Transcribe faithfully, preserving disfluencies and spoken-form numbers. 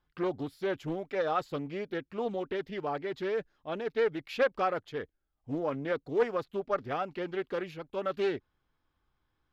એટલો ગુસ્સે છું કે આ સંગીત એટલું મોટેથી વાગે છે અને તે વિક્ષેપકારક છે. હું અન્ય કોઈ વસ્તુ પર ધ્યાન કેન્દ્રિત કરી શકતો નથી.